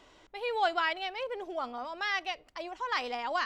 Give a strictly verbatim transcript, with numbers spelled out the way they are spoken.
ไม่ให้โวยวายนี่ไงไม่ให้เป็นห่วงเหรออาม่าแกอายุเท่าไหร่แล้วอะ